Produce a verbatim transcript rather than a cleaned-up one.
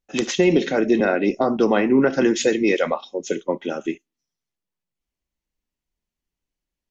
li tnejn mill-kardinali għandhom għajnuna tal-infermiera magħhom fil-konklavi.